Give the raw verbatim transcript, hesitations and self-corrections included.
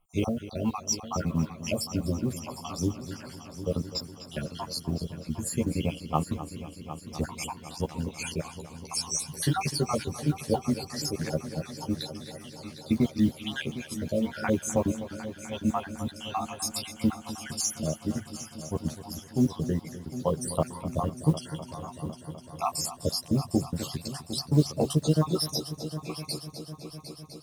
her damals beim ersten Berufsverfahren und der hast du ein bisschen mehr lassen. Sie haben so eine Schlechte. Vielleicht sogar so viel Vorsichtigkeit und Dinge, die Vergangenheit von meinem Arzt und unbedingt heutzutage dabei gut. Das hast du gut. Du bist Autotherapist.